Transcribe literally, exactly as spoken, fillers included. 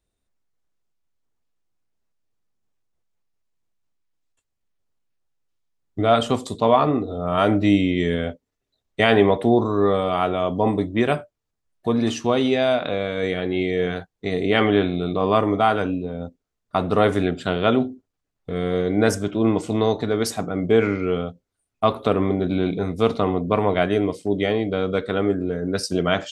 لا، شفته طبعا. آه، عندي آه، يعني موتور آه، على بمب كبيرة. كل شوية آه، يعني آه، يعمل ال- الألارم ده على ال- على الدرايف اللي مشغله. آه، الناس بتقول المفروض إن هو كده بيسحب أمبير آه، أكتر من ال- الانفرتر متبرمج عليه المفروض. يعني ده ده كلام ال- الناس اللي معايا في